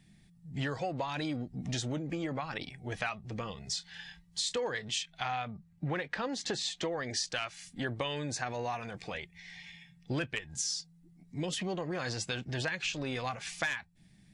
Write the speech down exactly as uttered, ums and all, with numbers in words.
your whole body just wouldn't be your body without the bones. Storage. Uh, when it comes to storing stuff, your bones have a lot on their plate. Lipids. Most people don't realize this. There, there's actually a lot of fat